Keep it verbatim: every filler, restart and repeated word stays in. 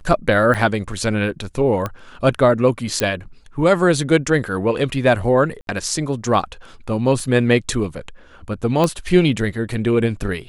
Cupbearer having presented it to Thor, Utgard-Loki said, "Whoever is a good drinker will empty that horn at a single draught, though most men make two of it. But the most puny drinker can do it in three."